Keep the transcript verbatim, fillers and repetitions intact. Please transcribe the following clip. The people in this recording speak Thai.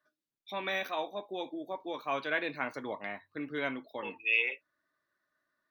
พ่อแม่เขาครอบครัวกูครอบครัวเขาจะได้เดินทางสะดวกไงเพื่อนๆทุกคนโอเค